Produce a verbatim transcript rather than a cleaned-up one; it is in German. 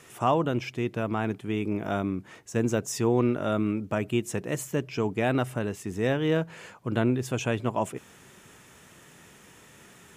V, dann steht da meinetwegen ähm, Sensation ähm, bei G Z S Z, Joe Gerner verlässt die Serie und dann ist wahrscheinlich noch auf